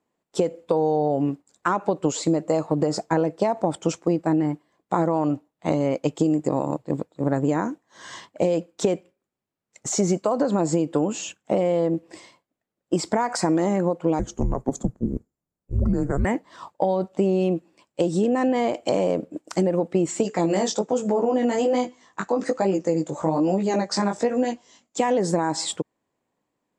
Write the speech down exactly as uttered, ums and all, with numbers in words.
και το, από τους συμμετέχοντες αλλά και από αυτούς που ήταν παρόν ε, εκείνη τη, τη, τη βραδιά ε, και συζητώντας μαζί τους ε, εισπράξαμε, εγώ τουλάχιστον από αυτό που λέγαμε, ότι γίνανε, ε, ενεργοποιηθήκανε στο πώς μπορούν να είναι ακόμη πιο καλύτεροι του χρόνου για να ξαναφέρουν και άλλες δράσεις του.